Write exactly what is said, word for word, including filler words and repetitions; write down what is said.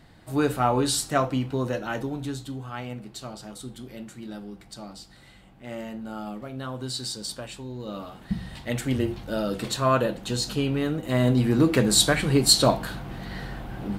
With, I always tell people that I don't just do high-end guitars, I also do entry-level guitars. And uh, right now this is a special uh, entry uh, guitar that just came in, and if you look at the special headstock,